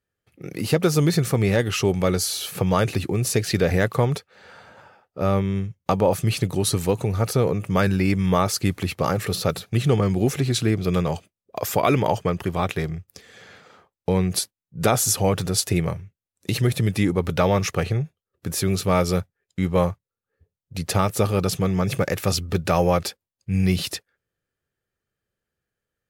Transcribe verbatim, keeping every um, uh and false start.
Ich habe das so ein bisschen von mir hergeschoben, weil es vermeintlich unsexy daherkommt, ähm, aber auf mich eine große Wirkung hatte und mein Leben maßgeblich beeinflusst hat. Nicht nur mein berufliches Leben, sondern auch vor allem auch mein Privatleben. Und das ist heute das Thema. Ich möchte mit dir über Bedauern sprechen, beziehungsweise über die Tatsache, dass man manchmal etwas bedauert, nicht